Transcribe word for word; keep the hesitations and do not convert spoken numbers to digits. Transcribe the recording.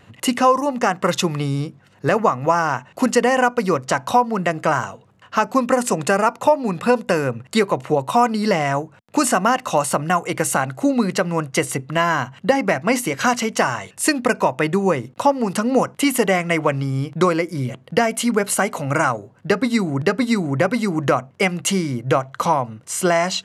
ที่เข้าร่วมการประชุมนี้และหวังว่าคุณจะได้รับประโยชน์จากข้อมูลดังกล่าวหากคุณประสงค์จะรับข้อมูลเพิ่มเติมเกี่ยวกับหัวข้อนี้แล้วคุณสามารถขอสำเนาเอกสารคู่มือจำนวนเจ็ดสิบหน้าได้แบบไม่เสียค่าใช้จ่ายซึ่งประกอบไปด้วยข้อมูลทั้งหมดที่แสดงในวันนี้โดยละเอียดได้ที่เว็บไซต์ของเรา ดับเบิลยู ดับเบิลยู ดับเบิลยู ดอท เอ็ม ที ดอท คอม สแลช